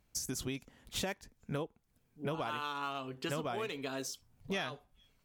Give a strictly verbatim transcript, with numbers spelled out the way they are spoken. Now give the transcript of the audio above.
this week. Checked. Nope. Nobody. Wow. Disappointing, Nobody. guys. Wow. Yeah.